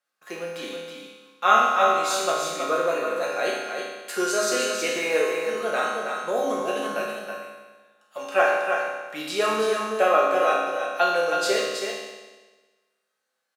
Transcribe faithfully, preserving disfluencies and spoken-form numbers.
खैमोनथि आं आंनि सिमांनि बिबार बारिनि थाखाय थोजासे गेदेर गोनां न' मोनगोन होननानै ओमफ्राय बिदियावनो दालालफोरा आंनो मोनसे